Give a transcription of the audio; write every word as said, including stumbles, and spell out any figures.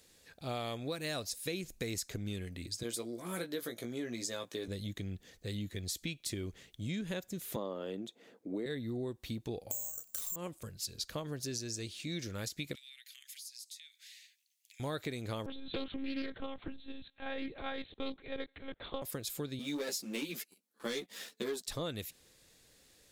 Um, what else? Faith-based communities. There's a lot of different communities out there that you can that you can speak to. You have to find where your people are. Conferences. Conferences is a huge one. I speak at a lot of conferences too. Marketing conferences, social media conferences. I, I spoke at a, a conference for the U S Navy, right? There's a ton. If